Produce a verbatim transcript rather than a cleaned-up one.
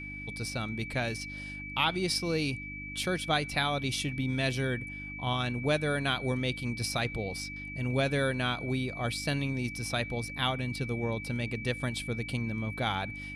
to some, because obviously church vitality should be measured on whether or not we're making disciples and whether or not we are sending these disciples out into the world to make a difference for the kingdom of God.